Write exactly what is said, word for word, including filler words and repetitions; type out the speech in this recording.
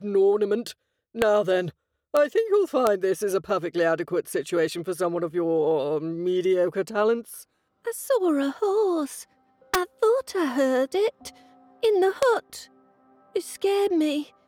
wooden ornament. Now then, I think you'll find this is a perfectly adequate situation for someone of your mediocre talents. I saw a horse. I thought I heard it. In the hut. It scared me.